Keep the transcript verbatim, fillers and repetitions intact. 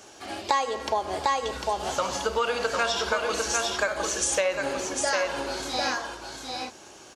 Taj je pobeda, taj je pobeda. Samo se zaboravi da kažeš kako se sedi.